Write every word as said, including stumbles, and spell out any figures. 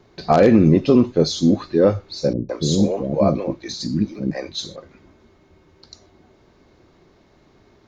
Mit allen Mitteln versucht er, seinem Sohn Ordnung und Disziplin einzuräumen.